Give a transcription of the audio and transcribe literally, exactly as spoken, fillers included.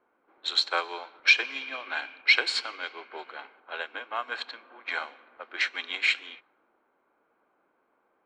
zostało przemienione przez samego Boga, ale my mamy w tym udział, abyśmy nieśli